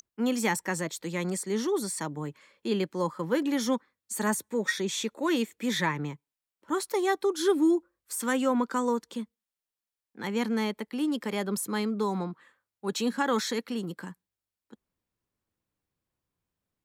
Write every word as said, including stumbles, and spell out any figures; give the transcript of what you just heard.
Нельзя сказать, что я не слежу за собой или плохо выгляжу с распухшей щекой и в пижаме. Просто я тут живу в своем околотке. Наверное, эта клиника рядом с моим домом очень хорошая клиника.